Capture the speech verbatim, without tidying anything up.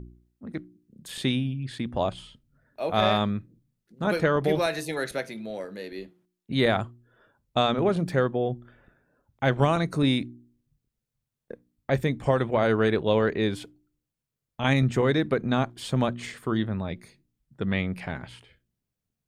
like a C, C plus. Okay. Um, not but terrible. People I just think were expecting more, maybe. Yeah. Um, it wasn't terrible. Ironically, I think part of why I rate it lower is I enjoyed it, but not so much for even like the main cast.